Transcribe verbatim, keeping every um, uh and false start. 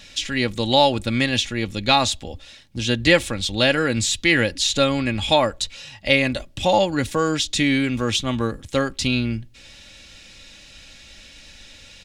ministry of the law with the ministry of the gospel. There's a difference, letter and spirit, stone and heart. And Paul refers to, in verse number thirteen,